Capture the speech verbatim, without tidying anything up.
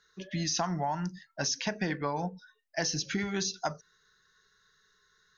be someone as capable as his previous